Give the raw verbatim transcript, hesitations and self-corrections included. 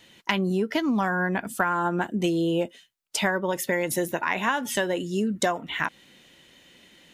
And you can learn from the terrible experiences that I have so that you don't have.